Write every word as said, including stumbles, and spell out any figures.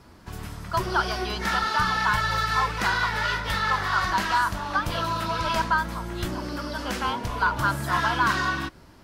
工作人員更加喺大門鋪上紅旗先恭候大家，當然唔少呢一班同兒同足足嘅 fans 吶喊助威啦。